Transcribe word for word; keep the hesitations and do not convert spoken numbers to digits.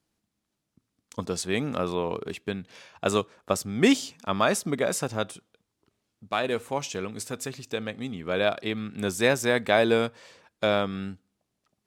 Und deswegen, also ich bin, also was mich am meisten begeistert hat bei der Vorstellung, ist tatsächlich der Mac Mini, weil er eben eine sehr, sehr geile, ähm,